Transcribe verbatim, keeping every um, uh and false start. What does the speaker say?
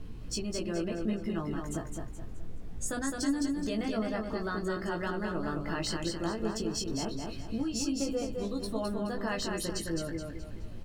Çin'de görmek mümkün olmakta. Sanatçının genel olarak kullandığı kavramlar olan karşıtlıklar ve çelişkiler, bu işinde de bulut formunda karşımıza çıkıyor.